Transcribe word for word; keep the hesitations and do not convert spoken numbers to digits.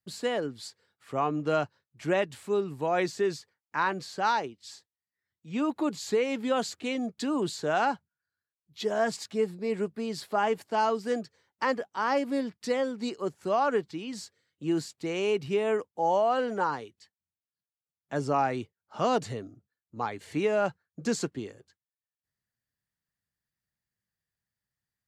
themselves from the dreadful voices and sights. You could save your skin too, sir. Just give me rupees five thousand and I will tell the authorities you stayed here all night." As I heard him, my fear disappeared.